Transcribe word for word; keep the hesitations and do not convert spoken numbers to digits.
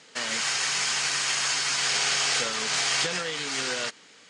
So generating your uh,